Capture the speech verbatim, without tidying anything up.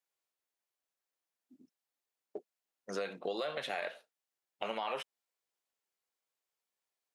زي والله مش عارف، أنا ما أعرفش